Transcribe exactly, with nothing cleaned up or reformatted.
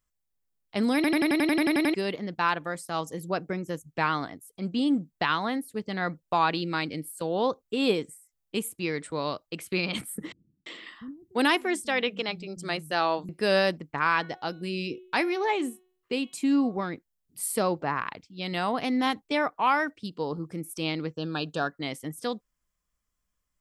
And learning the good and the bad of ourselves is what brings us balance. And being balanced within our body, mind, and soul is a spiritual experience. When I first started connecting to myself, the good, the bad, the ugly, I realized they too weren't so bad, you know, and that there are people who can stand within my darkness and still